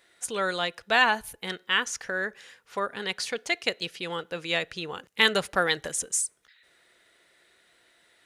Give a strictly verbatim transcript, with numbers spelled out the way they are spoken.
Counselor like Beth and ask her for an extra ticket if you want the V I P one. End of parenthesis.